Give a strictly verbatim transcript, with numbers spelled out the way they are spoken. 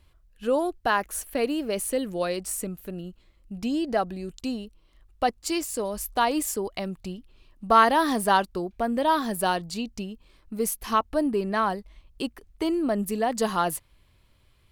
ਰੋ packs ferry vessel voyage symphony D W T ਪੱਚੀ ਸੌ ਸਤਾਈ ਸੌ ਐੱਮਟੀ ਬਾਰਾਂ ਹਜ਼ਾਰ ਤੋਂ ਪੰਦਰਾਂ ਹਜ਼ਾਰ ਜੀਟੀ ਵਿਸਥਾਪਨ ਦੇ ਨਾਲ ਇੱਕ ਤਿੰਨ ਮੰਜ਼ਿਲਾ ਜਹਾਜ਼ ਹੈ।